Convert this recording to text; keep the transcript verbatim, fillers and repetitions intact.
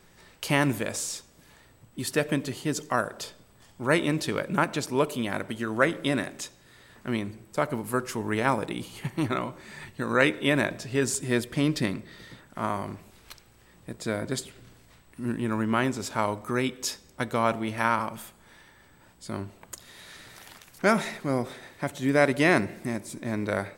canvas. You step into his art, right into it, not just looking at it, but you're right in it. I mean, talk about virtual reality, you know, you're right in it, his his painting. Um, it uh, just, you know, reminds us how great a God we have. So, well, we'll have to do that again. It's, and uh,